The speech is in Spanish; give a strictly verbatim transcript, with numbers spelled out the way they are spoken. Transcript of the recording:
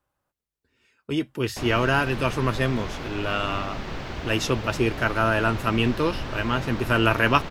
Oye, pues si ahora de todas formas vemos la, la eShop va a seguir cargada de lanzamientos, además empiezan las rebajas.